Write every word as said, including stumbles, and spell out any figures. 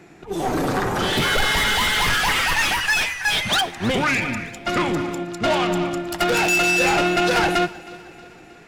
Three, two, one.